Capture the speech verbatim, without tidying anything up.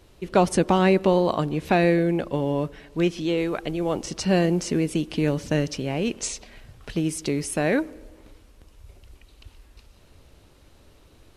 You've got a Bible on your phone or with you and you want to turn to Ezekiel thirty-eight, please do so.